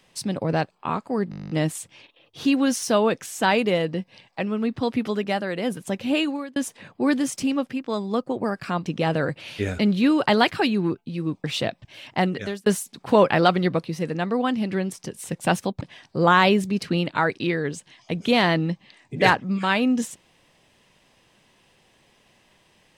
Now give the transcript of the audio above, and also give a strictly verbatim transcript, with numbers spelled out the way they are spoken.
or that awkwardness. He was so excited. And when we pull people together, it is, it's like, hey, we're this, we're this team of people and look what we're accomplishing together. Yeah. And you, I like how you, you worship. And yeah. there's this quote I love in your book. You say the number one hindrance to successful lies between our ears. Again, yeah. that mind